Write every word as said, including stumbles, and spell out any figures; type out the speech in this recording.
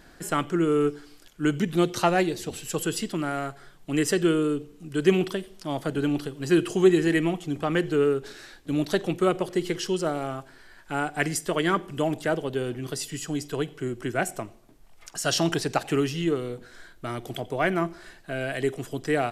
C'est un peu le, le but de notre travail sur, sur ce site. On, a, on essaie de, de démontrer, enfin de démontrer, on essaie de trouver des éléments qui nous permettent de, de montrer qu'on peut apporter quelque chose à, à, à l'historien dans le cadre d'une restitution historique plus, plus vaste, sachant que cette archéologie euh, ben, contemporaine, hein, euh, elle est confrontée à